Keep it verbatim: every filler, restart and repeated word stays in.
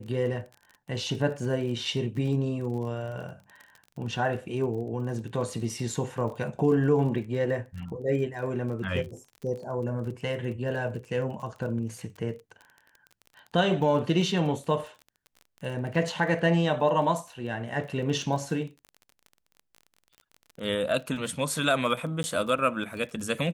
رجالة الشيفات زي الشربيني و... ومش عارف ايه والناس بتوع سي بي سي سفرة وكان كلهم رجالة. مم. قليل قوي لما بتلاقي ايوه. الستات، او لما بتلاقي الرجالة بتلاقيهم اكتر من الستات. طيب ما قلتليش يا مصطفى، آه، ما كانتش حاجة تانية بره مصر يعني اكل مش مصري؟ إيه، اكل مش مصري، لا ما بحبش اجرب الحاجات اللي زي كده.